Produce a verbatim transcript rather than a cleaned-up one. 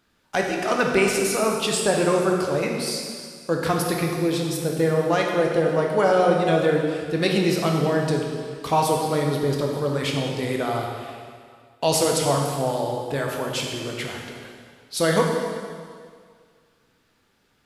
I think on the basis of just that it overclaims or comes to conclusions that they don't like right there, like, well, you know, they're, they're making these unwarranted causal claims based on correlational data. Also, it's harmful, therefore it should be retracted. So I hope